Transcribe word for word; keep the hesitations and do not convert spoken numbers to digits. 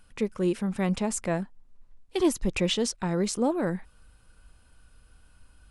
Strictly from Francesca. It is Patricia's iris lower.